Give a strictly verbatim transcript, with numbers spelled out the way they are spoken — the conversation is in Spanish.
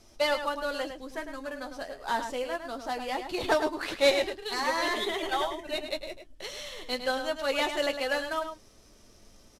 Pero cuando les puse el nombre no, a Sailor no sabía que era mujer. Ah. Yo me dije nombre. Entonces pues ya se le quedó el nombre.